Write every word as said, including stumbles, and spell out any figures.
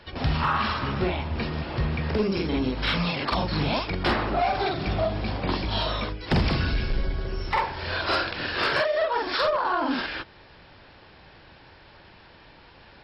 아, 왜? 은진은이 방해를 거부해?